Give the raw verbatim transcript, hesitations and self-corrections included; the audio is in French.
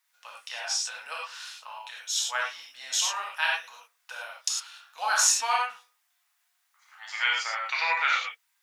podcast-là. Donc, soyez bien sûr à l'écoute. Gros merci, Paul. Ça fait toujours un plaisir.